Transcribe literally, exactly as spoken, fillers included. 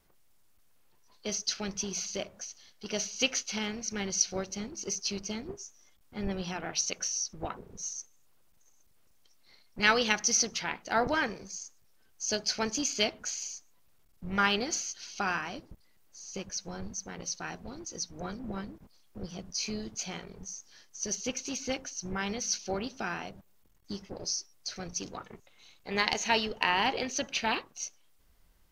is twenty-six, because six tens minus four tens is two tens, and then we have our six ones. Now we have to subtract our ones. So twenty-six minus five, six ones minus five ones is one one, and we have two tens. So sixty-six minus forty-five equals twenty-one. And that is how you add and subtract